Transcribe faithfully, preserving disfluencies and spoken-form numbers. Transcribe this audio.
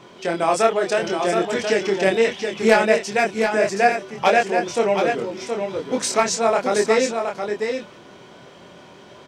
Kendi Azerbaycan kökenli, Türkiye kökenli ihanetçiler, ihanetçiler alet olmuşlar, onu da görmüşler. Bu kıskançlıkla alakalı değil.